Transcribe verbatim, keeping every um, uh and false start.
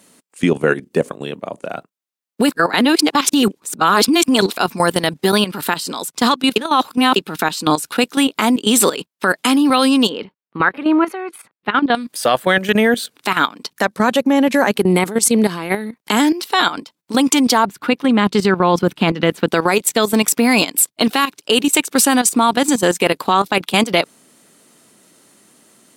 feel very differently about that. With Reno's capacity, Sbaj is of more than a billion professionals to help you find professionals quickly and easily for any role you need. Marketing wizards? Found them. Software engineers? Found. That project manager I could never seem to hire? And found. LinkedIn Jobs quickly matches your roles with candidates with the right skills and experience. In fact, eighty-six percent of small businesses get a qualified candidate